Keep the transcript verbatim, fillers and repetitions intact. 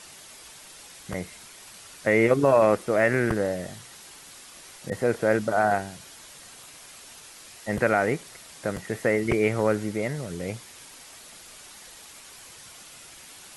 ماشي. أي يلا سؤال. نسأل سؤال بقى. انت اللي عليك. انت مش لسه قايل لي ايه هو الفي بي ان ولا ايه؟